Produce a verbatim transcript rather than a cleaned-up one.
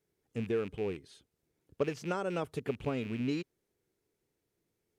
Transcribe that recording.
and their employees. But it's not enough to complain. We need